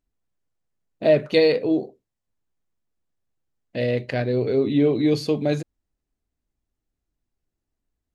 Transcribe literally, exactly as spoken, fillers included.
É, porque o. É, cara, eu, eu, eu, eu sou mais